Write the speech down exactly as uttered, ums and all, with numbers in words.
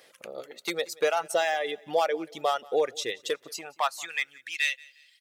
Știi, speranța aia moare ultima în orice, cel puțin în pasiune, în iubire.